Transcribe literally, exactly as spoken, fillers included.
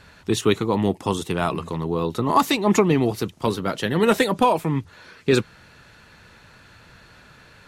this week. I've got a more positive outlook on the world, and I think I'm trying to be more positive about Cheney. I mean, I think apart from... Here's a